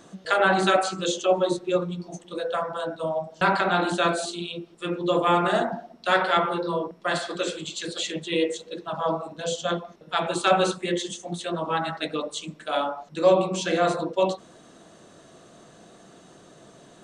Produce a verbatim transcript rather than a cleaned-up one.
kanalizacji deszczowej, zbiorników, które tam będą na kanalizacji wybudowane, tak aby, no, Państwo też widzicie, co się dzieje przy tych nawałnych deszczach, aby zabezpieczyć funkcjonowanie tego odcinka drogi przejazdu pod